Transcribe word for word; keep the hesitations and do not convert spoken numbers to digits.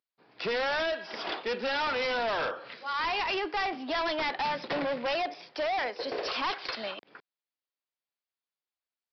Kids, get down here. Why are you guys yelling at us when we're way upstairs? Just text me.